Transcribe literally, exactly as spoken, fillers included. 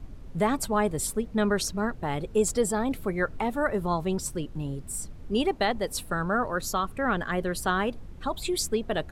That's why the Sleep Number Smart Bed is designed for your ever-evolving sleep needs. Need a bed that's firmer or softer on either side? Helps you sleep at a